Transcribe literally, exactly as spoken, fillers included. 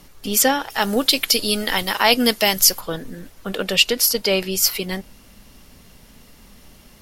Dieser ermutigte ihn, eine eigene Band zu gründen, und unterstützte Davies finanziell.